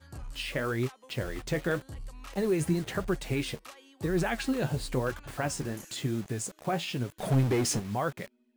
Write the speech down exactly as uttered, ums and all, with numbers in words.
cherry, cherry ticker. Anyways, the interpretation. There is actually a historic precedent to this question of Coinbase and market.